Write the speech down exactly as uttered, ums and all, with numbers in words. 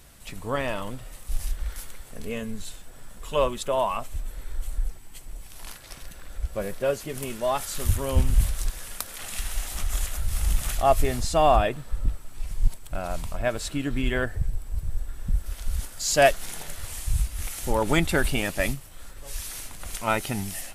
to ground and the ends closed off. But it does give me lots of room up inside. Um, I have a skeeter beater set for winter camping. I can